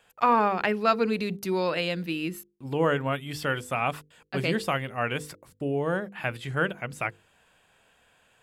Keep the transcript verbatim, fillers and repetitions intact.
Oh, I love when we do dual A M Vs. Lauren, why don't you start us off with okay. your song and artist for Haven't You Heard? I'm Saki.